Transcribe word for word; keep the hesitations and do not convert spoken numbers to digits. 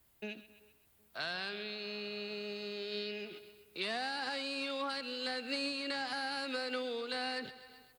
آمين. يا أيها الذين آمنوا لا